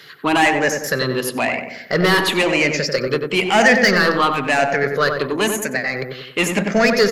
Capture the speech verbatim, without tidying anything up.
when I listen in this way. And that's really interesting. The, the other thing I love about the reflective listening is the point is